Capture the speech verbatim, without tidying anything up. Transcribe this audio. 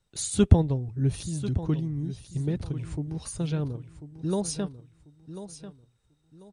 Cependant, le fils de Coligny est maître du faubourg Saint-Germain, l'ancien.